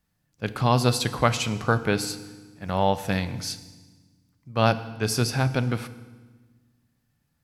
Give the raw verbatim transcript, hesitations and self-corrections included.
that cause us to question purpose in all things. But this has happened before.